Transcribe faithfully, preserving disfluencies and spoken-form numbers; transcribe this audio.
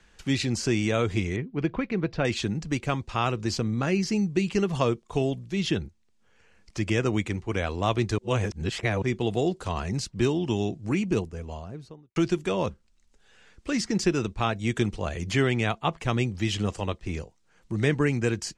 Vision C E O here with a quick invitation to become part of this amazing beacon of hope called Vision. Together we can put our love into how people of all kinds build or rebuild their lives on the truth of God. Please consider the part you can play during our upcoming Vision-a-thon appeal, remembering that it's